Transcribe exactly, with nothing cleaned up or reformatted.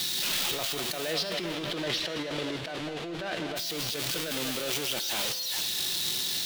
La fortalesa ha tingut una història militar moguda i va ser objecte de nombrosos assalts.